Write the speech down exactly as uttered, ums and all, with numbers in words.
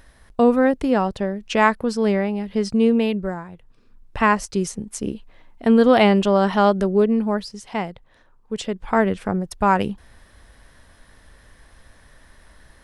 Over at the altar, Jack was leering at his new-made bride, past decency, and little Angela held the wooden horse's head, which had parted from its body.